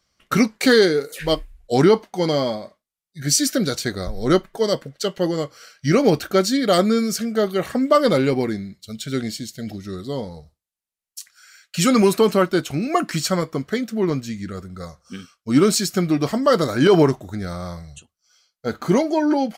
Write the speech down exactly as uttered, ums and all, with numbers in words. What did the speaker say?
그렇게 막 어렵거나 그 시스템 자체가 어렵거나 복잡하거나 이러면 어떡하지? 라는 생각을 한 방에 날려버린 전체적인 시스템 구조여서 기존에 몬스터 헌터 할 때 정말 귀찮았던 페인트볼 던지기라든가 음. 뭐 이런 시스템들도 한 방에 다 날려버렸고 그냥 그렇죠. 네, 그런 걸로